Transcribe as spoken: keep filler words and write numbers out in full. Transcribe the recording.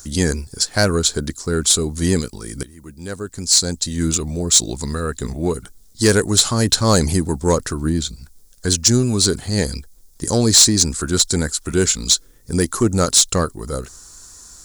Again, as Hatteras had declared so vehemently that he would never consent to use a morsel of American wood. Yet it was high time he were brought to reason. As June was at hand, the only season for distant expeditions, and they could not start without